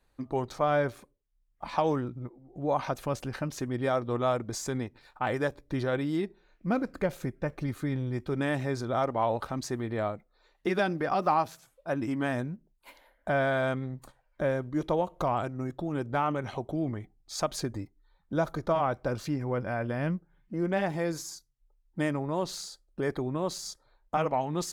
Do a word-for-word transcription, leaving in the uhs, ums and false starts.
بورت خمسة حول واحد فاصلة خمسة مليار دولار بالسنة عائدات التجارية، ما بتكفي التكلفة اللي تناهز الأربعة أو خمسة مليار. إذن بأضعف الإيمان أم أم بيتوقع أنه يكون الدعم الحكومي سبسيدي لقطاع الترفيه والإعلام يناهز اثنين ونص ثلاثة ونص أربعة ونص